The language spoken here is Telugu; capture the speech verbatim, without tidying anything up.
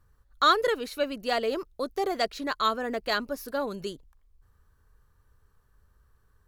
ఆంధ్ర విశ్వవిద్యాలయం ఉత్తర దక్షిణ ఆవరణ క్యాంపసుగా ఉంది.